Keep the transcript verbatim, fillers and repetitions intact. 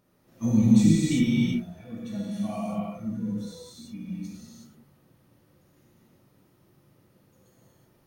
Only two people have ever turned father indoors in human history.